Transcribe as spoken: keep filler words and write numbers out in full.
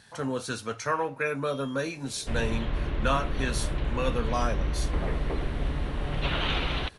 was his maternal grandmother Maiden's name, not his mother Lila's.